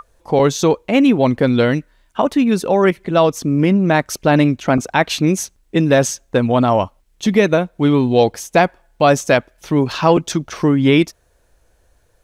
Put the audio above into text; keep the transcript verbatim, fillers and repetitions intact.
course, so anyone can learn how to use Oracle Cloud's min-max planning transactions in less than one hour. Together, we will walk step by step through how to create